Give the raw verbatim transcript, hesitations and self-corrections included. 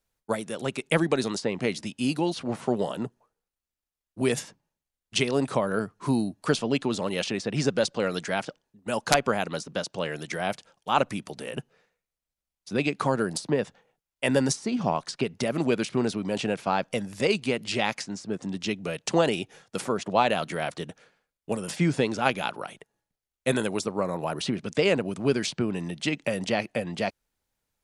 right? That like everybody's on the same page. The Eagles were, for one, with Jalen Carter, who Chris Felica was on yesterday, said he's the best player in the draft. Mel Kiper had him as the best player in the draft. A lot of people did. So they get Carter and Smith. And then the Seahawks get Devin Witherspoon, as we mentioned, at five, and they get Jackson Smith and Njigba at twenty, the first wideout drafted. One of the few things I got right. And then there was the run on wide receivers. But they ended with Witherspoon and Njig- and Jack and Jack.